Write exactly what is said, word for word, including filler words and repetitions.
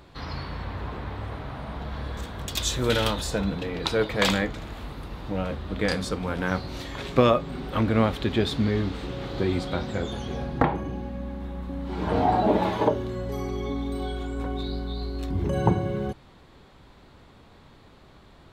Two and a half centimetres. Okay, mate. Right, we're getting somewhere now. But I'm going to have to just move these back over here.